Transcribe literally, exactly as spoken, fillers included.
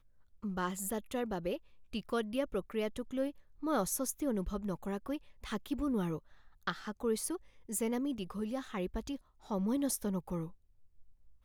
Bus যাত্ৰাৰ বাবে ticket দিয়া প্ৰক্ৰিয়াটোক লৈ মই অস্বস্তি অনুভৱ নকৰাকৈ থাকিব নোৱাৰোঁ, আশা কৰিছোঁ যেন আমি দীঘলীয়া শাৰী পাতি সময় নষ্ট নকৰোঁ।